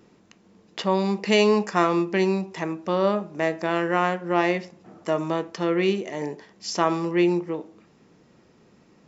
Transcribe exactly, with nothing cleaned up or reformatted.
Chong Pang Combined Temple Margaret Drive Dormitory and Surin Road